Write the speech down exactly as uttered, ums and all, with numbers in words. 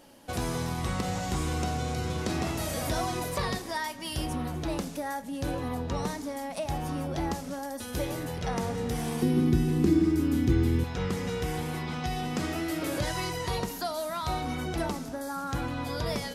There's always times like these when I think of you, and I wonder if you ever think of me. 'Cause everything's so wrong, I don't belong.